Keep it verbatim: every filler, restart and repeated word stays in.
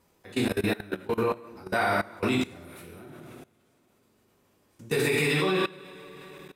aquí en el pueblo, maldad política. Desde que llegó